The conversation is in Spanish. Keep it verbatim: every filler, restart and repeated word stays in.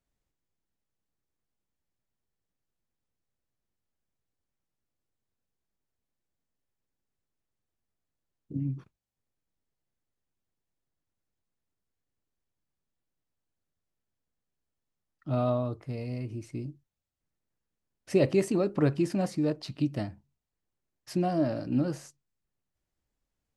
Mm. Ah, ok, sí, sí. Sí, aquí es igual, porque aquí es una ciudad chiquita. Es una, no es.